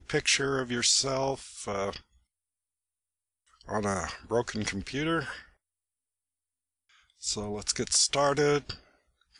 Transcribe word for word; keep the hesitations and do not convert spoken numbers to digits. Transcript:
picture of yourself uh, on a broken computer. So let's get started.